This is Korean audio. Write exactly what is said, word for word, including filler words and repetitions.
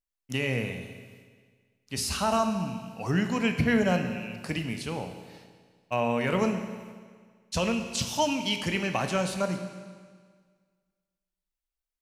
예, 사람 얼굴을 표현한 그림이죠. 어, 여러분, 저는 처음 이 그림을 마주한 순간